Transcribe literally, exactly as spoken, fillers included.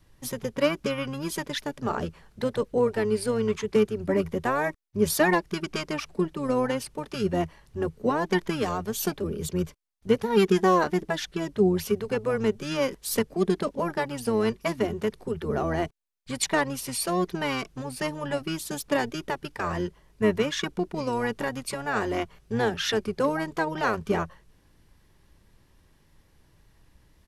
njëzet e tre deri në njëzet e shtatë maj do të organizojë në qytetin bregdetar një sër aktivitetesh kulturore sportive në kuadër të javës së turizmit. Detajet i dha Vetbashkia e Durrësit duke bërë me dije se ku do të organizohen eventet kulturore. Gjithçka nisi sot me Muzeun Lëvizjes Tradita Pikal me veshje popullore tradicionale në shëtitoren Taulantja,